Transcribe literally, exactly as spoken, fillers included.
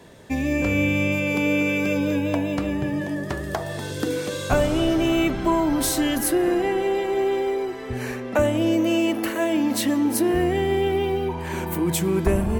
爱你不是罪，爱你太沉醉，付出的